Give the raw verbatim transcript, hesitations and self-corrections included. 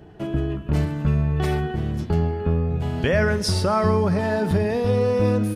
Bearing sorrow, heaven